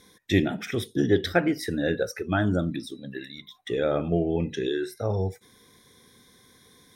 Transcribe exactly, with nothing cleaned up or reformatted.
Den Abschluss bildet traditionell das gemeinsam gesungene Lied "Der Mond ist auf".